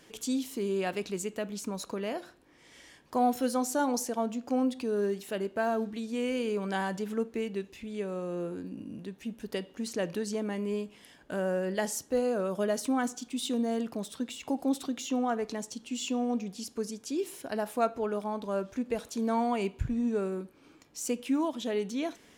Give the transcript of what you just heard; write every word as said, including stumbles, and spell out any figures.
et avec les établissements scolaires. Qu'en faisant ça, on s'est rendu compte qu'il ne fallait pas oublier et on a développé depuis, euh, depuis peut-être plus la deuxième année euh, l'aspect euh, relations institutionnelles, co-construction avec l'institution du dispositif, à la fois pour le rendre plus pertinent et plus euh, secure, j'allais dire.